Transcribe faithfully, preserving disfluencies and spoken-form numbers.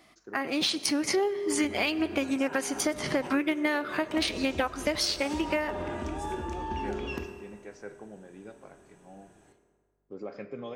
Ein Institute sind eng mit der Universität verbundene, rechtlich jedoch selbstständige. Tiene que hacer como medida para que no, pues la gente no